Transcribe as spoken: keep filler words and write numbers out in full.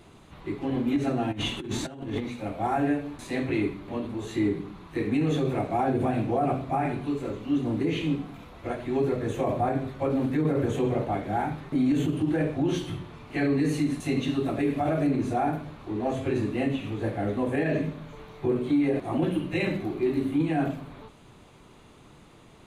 economiza na instituição onde a gente trabalha. Sempre quando você termina o seu trabalho, vai embora, pague todas as luzes, não deixe para que outra pessoa pague, porque pode não ter outra pessoa para pagar, e isso tudo é custo. Quero nesse sentido também parabenizar o nosso presidente José Carlos Novelli, porque há muito tempo ele vinha